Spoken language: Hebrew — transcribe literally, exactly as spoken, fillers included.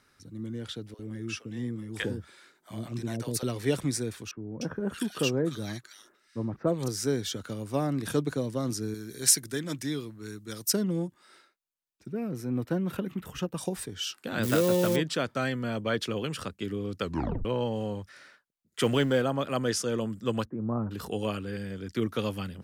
אז אני מניח שהדברים היו שונים, היו... המדינה הייתה רוצה להרוויח מזה איפשהו. איכשהו כרגע, במצב הזה, שהקרוון, לחיות בקרוון, זה עסק די נדיר בארצנו, אתה יודע, זה נותן חלק מתחושת החופש. כן, אתה תמיד שעתיים מהבית של ההורים שלך, כאילו, אתה לא... כשאומרים למה ישראל לא מתאימה לכאורה לטיול קרוונים.